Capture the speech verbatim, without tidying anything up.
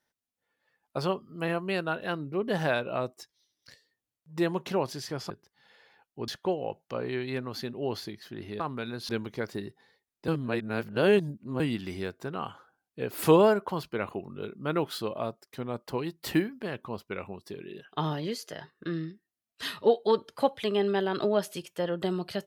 Alltså, men jag menar ändå det här att demokratiska samhället och skapar ju genom sin åsiktsfrihet samhällets demokrati de möjligheterna för konspirationer, men också att kunna ta itu med konspirationsteorier. Ja, just det. Mm. Och, och kopplingen mellan åsikter och demokrati